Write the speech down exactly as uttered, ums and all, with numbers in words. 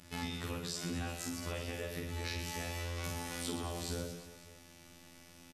Die größten Herzensbrecher der Filmgeschichte. Zu Hause.